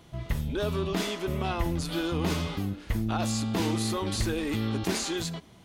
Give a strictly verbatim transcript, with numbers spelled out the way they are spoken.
Never leaving Moundsville. I suppose some say that this is